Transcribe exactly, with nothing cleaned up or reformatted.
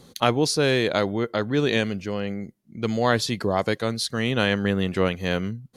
I will say I, w- I really am enjoying, the more I see Gravik on screen, I am really enjoying him.